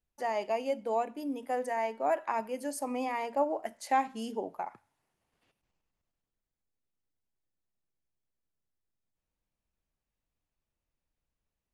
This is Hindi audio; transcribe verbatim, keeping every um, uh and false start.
जाएगा, ये दौर भी निकल जाएगा और आगे जो समय आएगा वो अच्छा ही होगा।